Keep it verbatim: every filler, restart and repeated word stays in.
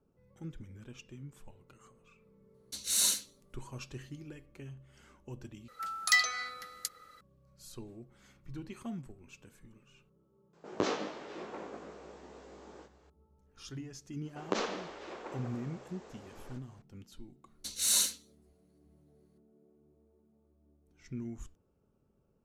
und meiner Stimme folgen kannst. Du kannst dich einlegen oder ein, so wie du dich am wohlsten fühlst. Schließ deine Augen und nimm einen tiefen Atemzug. Schnuff